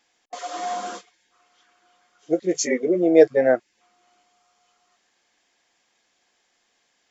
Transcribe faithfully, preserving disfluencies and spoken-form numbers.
Выключи игру немедленно!